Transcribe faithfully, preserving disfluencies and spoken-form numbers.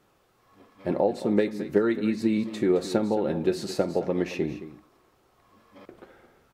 and also makes it very easy to assemble and disassemble the machine.